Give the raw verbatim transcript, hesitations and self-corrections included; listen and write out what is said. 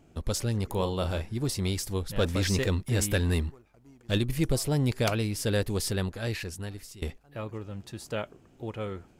но посланнику Аллаха, его семейству, сподвижникам и остальным. О любви посланника, алейхиссаляту вассалям, к Айше знали все.